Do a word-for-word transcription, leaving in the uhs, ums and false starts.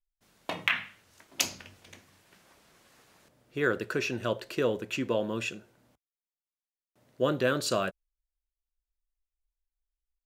Here, the cushion helped kill the cue ball motion. One downside